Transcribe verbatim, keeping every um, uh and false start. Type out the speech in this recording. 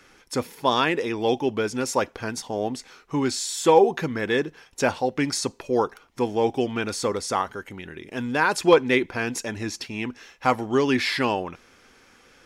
to find a local business like Pence Homes who is so committed to helping support the local Minnesota soccer community. And that's what Nate Pence and his team have really shown.